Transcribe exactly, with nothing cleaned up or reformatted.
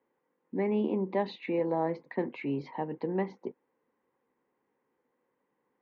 Many industrialized countries have a domestic